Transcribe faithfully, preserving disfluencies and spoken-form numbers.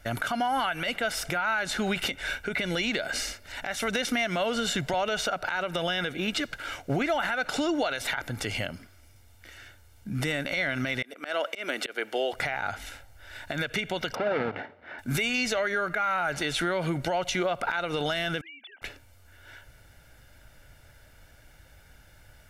Come on, make us guys who we can who can lead us. As for this man Moses, who brought us up out of the land of Egypt, we don't have a clue what has happened to him." Then Aaron made a metal image of a bull calf, and the people declared, "These are your gods, Israel, who brought you up out of the land of Egypt."